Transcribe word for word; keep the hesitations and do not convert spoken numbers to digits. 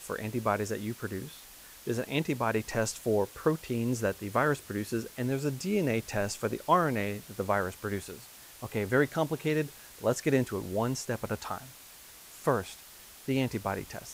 for antibodies that you produce. There's an antibody test for proteins that the virus produces, and there's a D N A test for the R N A that the virus produces. Okay, very complicated. Let's get into it one step at a time. First, the antibody test.